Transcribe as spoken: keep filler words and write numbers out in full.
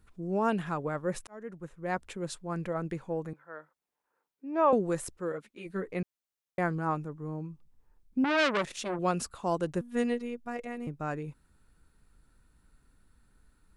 One, however, started with rapturous wonder on beholding her. No whisper of eager interest ran round the room, nor was she once called a divinity by anybody.